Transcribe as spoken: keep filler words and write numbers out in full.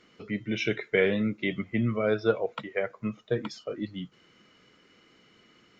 Biblische Quellen geben Hinweise auf die Herkunft der Israeliten.